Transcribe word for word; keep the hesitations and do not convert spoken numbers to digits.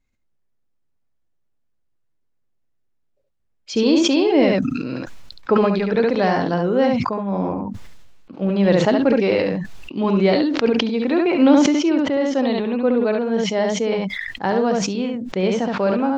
Sí, sí, eh, mm, como yo creo que la, la duda es como universal porque mundial, porque yo creo que no sé si ustedes son el único lugar donde se hace algo así de esa forma,